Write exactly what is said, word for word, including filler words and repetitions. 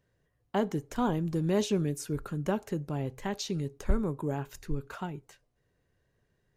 At the time, the measurements were conducted by attaching a thermograph to a kite.